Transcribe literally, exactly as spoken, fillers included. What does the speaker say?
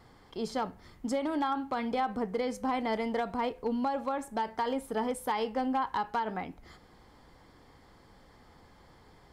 ઈસમ જેનું નામ પંડ્યા ભદ્રેશભાઈ નરેન્દ્રભાઈ, ઉંમર વર્ષ બેતાલીસ, રહે સાઈ ગંગા એપાર્ટમેન્ટ,